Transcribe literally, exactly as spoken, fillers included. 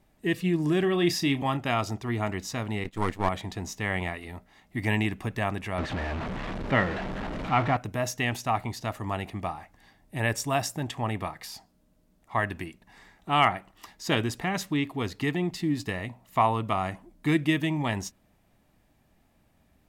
If you literally see one thousand three hundred seventy-eight George Washington staring at you, you're going to need to put down the drugs, man. Third, I've got the best damn stocking stuffer money can buy, and it's less than twenty bucks. Hard to beat. All right, so this past week was Giving Tuesday, followed by Good Giving Wednesday.